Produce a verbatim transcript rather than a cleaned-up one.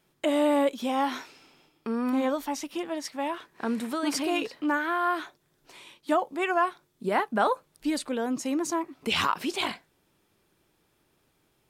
Øh, ja. Mm. Jeg ved faktisk ikke helt, hvad det skal være. Jamen, du ved Måske... ikke helt? Nej. Jo, ved du hvad? Ja, hvad? Vi har sgu lavet en temasang. Det har vi da.